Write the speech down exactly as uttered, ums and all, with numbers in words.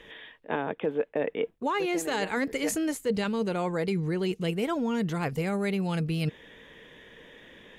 Because uh, why is that? Aren't the, isn't this the demo that already really like they don't want to drive? They already want to be in.